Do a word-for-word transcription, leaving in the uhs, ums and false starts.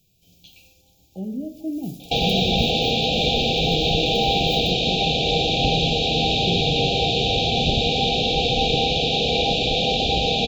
Olwokuna